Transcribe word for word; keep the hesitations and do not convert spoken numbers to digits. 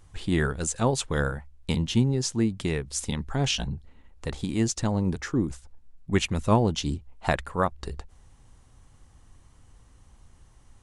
Here as elsewhere, ingeniously gives the impression that he is telling the truth, which mythology had corrupted.